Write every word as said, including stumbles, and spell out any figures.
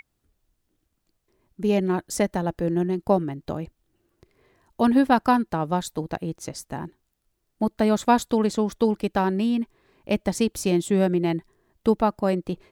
Vienna Setälä-Pynnönen kommentoi. On hyvä kantaa vastuuta itsestään. Mutta jos vastuullisuus tulkitaan niin, että sipsien syöminen, tupakointi